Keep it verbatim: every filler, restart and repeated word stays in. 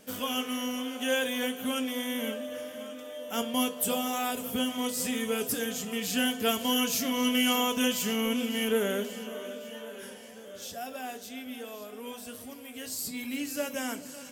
خانم گریه کنیم اما تا حرف مصیبتش میشه غماشون یادشون میره. شب عجیبی ها، روز خون میگه سیلی زدن